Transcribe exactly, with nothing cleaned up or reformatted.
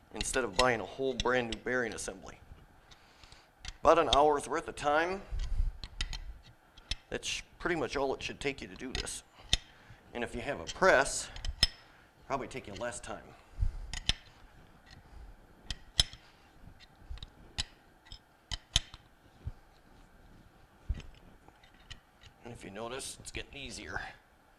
instead of buying a whole brand new bearing assembly. About an hour's worth of time. That's pretty much all it should take you to do this. And if you have a press, probably take you less time. And if you notice, it's getting easier.